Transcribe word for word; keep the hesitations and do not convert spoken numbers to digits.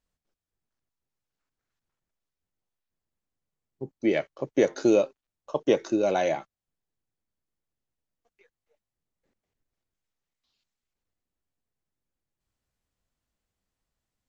ข้าวเปียกข้าวเปียกคือข้าวเปียกคืออะไรอ่ะ